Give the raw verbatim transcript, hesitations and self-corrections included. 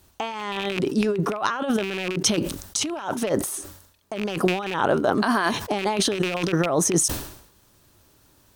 and you would grow out of them, and I would take two outfits and make one out of them. Uh-huh. And actually the older girls who